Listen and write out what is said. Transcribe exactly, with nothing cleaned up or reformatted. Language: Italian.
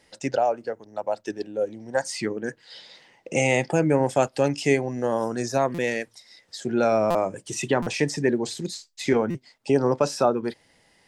idraulica con la parte dell'illuminazione, e poi abbiamo fatto anche un, un esame sulla, che si chiama Scienze delle Costruzioni, che io non l'ho passato perché